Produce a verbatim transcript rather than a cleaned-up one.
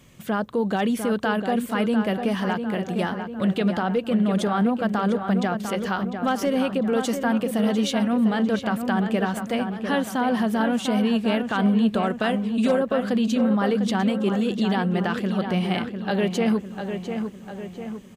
अफराद को गाड़ी से उतारकर फायरिंग करके हलाक कर दिया। उनके मुताबिक इन नौजवानों का ताल्लुक पंजाब से था। वाज़े रहे कि बलूचिस्तान के सरहदी शहरों मंद और ताफ्तान के रास्ते हर साल हजारों शहरी गैर कानूनी तौर पर यूरोप और खलीजी ममालिक जाने के लिए ईरान में दाखिल होते हैं। अगरचे